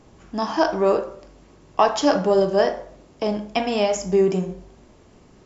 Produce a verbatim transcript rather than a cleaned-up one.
Northolt Road Orchard Boulevard and M A S Building